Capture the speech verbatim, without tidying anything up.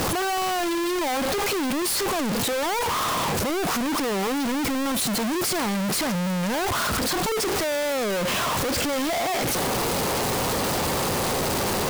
헐, 어떻게 이럴 수가 있죠? 오, 그러게요. 이런 경우는 진짜 흔치 않지 않나요? 첫 번째 때 어떻게 해?